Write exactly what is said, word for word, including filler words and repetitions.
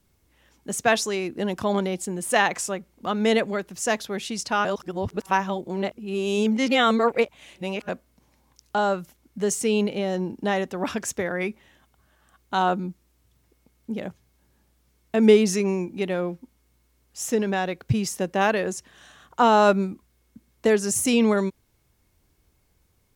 Especially when it culminates in the sex, like a minute worth of sex where she's talking of the scene in Night at the Roxbury. Um, you know, amazing, you know, cinematic piece that that is. Um, there's a scene where